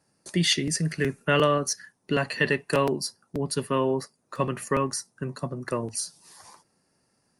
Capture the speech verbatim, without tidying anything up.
Species include mallards, black-headed gulls, water voles, common frogs, and common gulls.